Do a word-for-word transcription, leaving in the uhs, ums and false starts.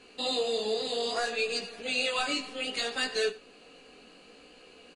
بإثمي وإثمك فتك